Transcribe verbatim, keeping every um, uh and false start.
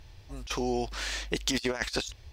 tool. It gives you access